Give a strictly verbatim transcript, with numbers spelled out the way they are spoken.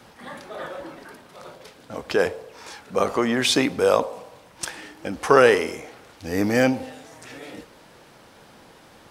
Okay, buckle your seatbelt and pray. Amen.